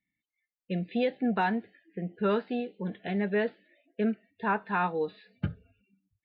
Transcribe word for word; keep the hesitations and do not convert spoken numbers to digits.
Im vierten Band sind Percy und Annabeth im Tartarus.